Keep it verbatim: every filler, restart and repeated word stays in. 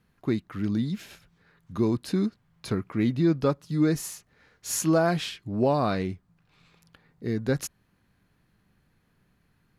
Earthquake relief, go to turkradio.us slash Y. Uh, that's